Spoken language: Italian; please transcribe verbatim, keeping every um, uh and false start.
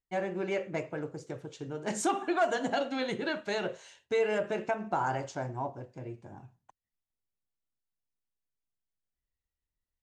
guadagnare due lire, beh, quello che stiamo facendo adesso per guadagnare due lire per, per- per campare, cioè no, per carità.